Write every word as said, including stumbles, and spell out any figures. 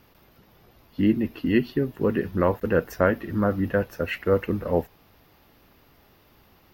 Jene Kirche wurde im Laufe der Zeit immer wieder zerstört und aufgegeben.